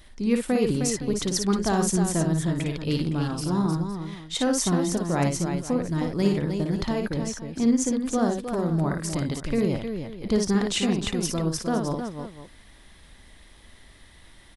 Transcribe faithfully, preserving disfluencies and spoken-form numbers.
The Euphrates, which is one thousand seven hundred eighty miles long, shows signs of rising a fortnight later than the Tigris, and is in flood for a more extended period. It does not shrink to its lowest level.